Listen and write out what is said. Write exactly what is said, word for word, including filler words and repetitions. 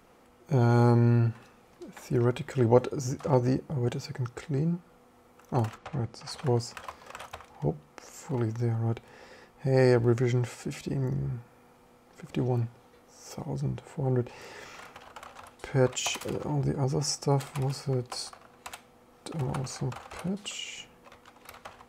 Um, theoretically, what is the, are the... Oh, wait a second, clean? Oh, right, this was hopefully there, right? Hey, revision fifteen, fifty-one thousand four hundred. Patch, uh, all the other stuff, was it also patch?